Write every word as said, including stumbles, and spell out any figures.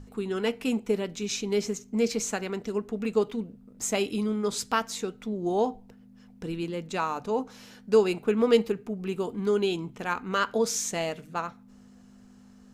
Qui non è che interagisci necess- necessariamente col pubblico, tu sei in uno spazio tuo privilegiato dove in quel momento il pubblico non entra ma osserva.